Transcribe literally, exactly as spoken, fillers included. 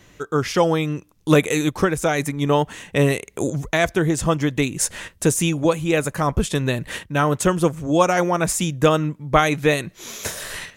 or showing like criticizing, you know, and after his hundred days to see what he has accomplished in then. Now, in terms of what I want to see done by then,